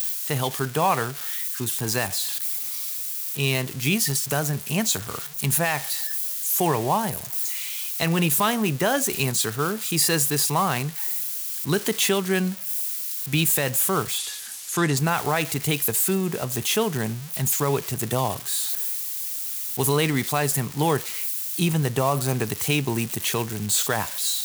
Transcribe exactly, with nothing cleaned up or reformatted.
to help her daughter who's possessed. And Jesus doesn't answer her. In fact, for a while. And when he finally does answer her, he says this line, "Let the children be fed first, for it is not right to take the food of the children and throw it to the dogs." Well, the lady replies to him, "Lord, even the dogs under the table eat the children's scraps."